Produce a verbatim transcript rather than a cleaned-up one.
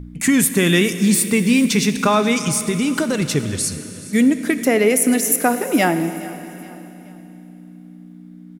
iki yüz T L'ye istediğin çeşit kahveyi istediğin kadar içebilirsin. Günlük kırk T L'ye sınırsız kahve mi yani?